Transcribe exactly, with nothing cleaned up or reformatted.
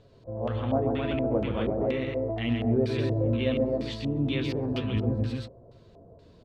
और हमारी company world wide है एंड यूएसए इंडिया में सिक्सटीन ईयर्स